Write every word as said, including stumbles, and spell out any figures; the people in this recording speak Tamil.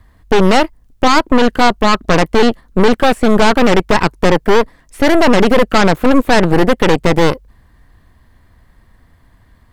பின்னர் பாக் மில்கா பாக் படத்தில் மில்கா சிங்காக நடித்த அக்தருக்கு சிறந்த நடிகருக்கான பிலிம்பேர் விருது கிடைத்தது.